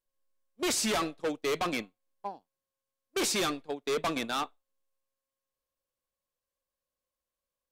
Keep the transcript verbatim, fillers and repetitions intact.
必上土地帮人哦，必上土地帮人啊！